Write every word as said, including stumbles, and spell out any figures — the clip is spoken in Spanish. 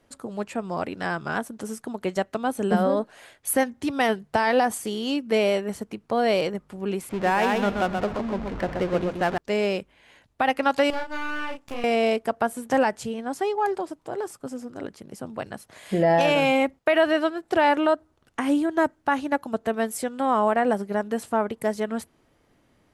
con mucho amor y nada más. Entonces como que ya tomas el Ujú. lado sentimental así de, de ese tipo de, de publicidad y no tanto como que categorizarte para que no te digan, ay, que capaz es de la China. O sea, igual, o sea, todas las cosas son de la China y son buenas. Claro. Eh, pero ¿de dónde traerlo? Hay una página, como te menciono ahora, las grandes fábricas ya no